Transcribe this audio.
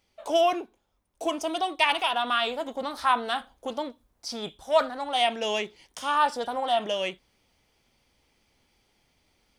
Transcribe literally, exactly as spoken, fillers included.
คุณคุณฉันไม่ต้องการหน้ากากอนามัยถ้าคุณต้องทำนะคุณต้องฉีดพ่นทั้งโรงแรมเลยฆ่าเชื้อทั้งโรงแรมเลย